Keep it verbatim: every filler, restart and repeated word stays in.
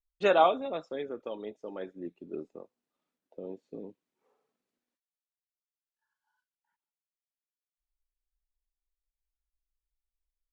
Em geral, as relações atualmente são mais líquidas, não? Então isso.